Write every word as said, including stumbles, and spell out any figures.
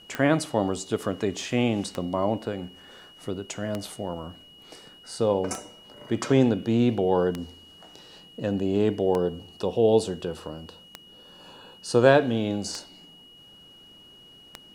transformer is different. They changed the mounting for the transformer. So between the B board and the A board, the holes are different. So that means